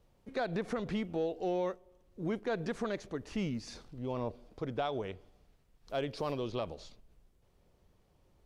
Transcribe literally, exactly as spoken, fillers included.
We've got different people, or we've got different expertise, if you want to put it that way, at each one of those levels.